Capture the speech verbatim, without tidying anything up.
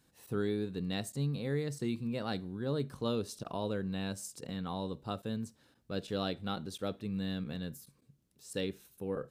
through the nesting area, so you can get like really close to all their nests and all the puffins, but you're like not disrupting them, and it's safe for